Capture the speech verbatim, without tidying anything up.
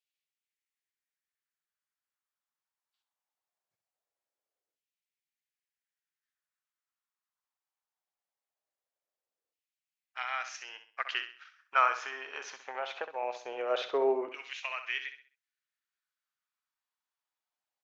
Ah, sim, ok. Não, esse, esse filme eu acho que é bom, sim. Eu acho que eu, eu ouvi falar dele.